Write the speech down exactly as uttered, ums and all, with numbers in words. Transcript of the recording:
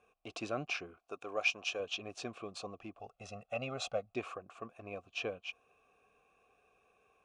It is untrue that the Russian Church in its influence on the people is in any respect different from any other church.